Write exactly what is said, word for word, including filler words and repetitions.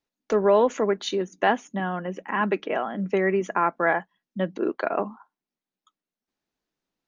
The role for which she is best known is Abigail in Verdi's opera "Nabucco".